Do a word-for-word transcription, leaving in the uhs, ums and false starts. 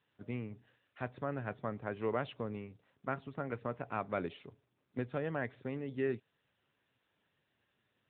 کردین حتما حتما تجربهش کنین، مخصوصا قسمت اولش رو. متای مکس پین یک